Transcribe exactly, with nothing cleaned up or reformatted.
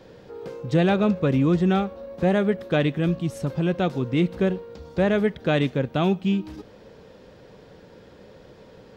जलागम परियोजना पैराविट कार्यक्रम की सफलता को देखकर पैराविट कार्यकर्ताओं की